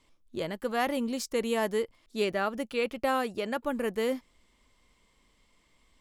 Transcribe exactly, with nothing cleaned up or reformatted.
எனக்கு வேற இங்கிலீஷ் தெரியாது, ஏதாவது கேட்டுட்டா என்ன பண்றது?